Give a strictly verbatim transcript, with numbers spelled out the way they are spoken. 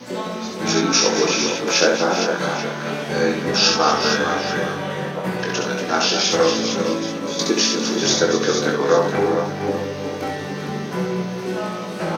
Jeśli już ogłosiliśmy szefa, już mamy nasze środki w styczniu dwudziestego piątego roku.